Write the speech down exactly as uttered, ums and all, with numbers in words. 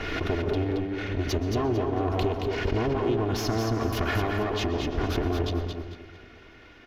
What I'm going to do, I need to know your market, know what you want to sell and for how much you want your profit margin.